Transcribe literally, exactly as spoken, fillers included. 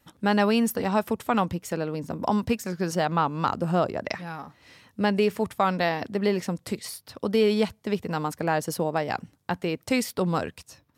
Men när Winston, jag hör fortfarande om Pixel eller Winston. Om Pixel skulle säga mamma, då hör jag det. Ja. Men det är fortfarande, det blir liksom tyst. Och det är jätteviktigt när man ska lära sig sova igen. Att det är tyst och mörkt.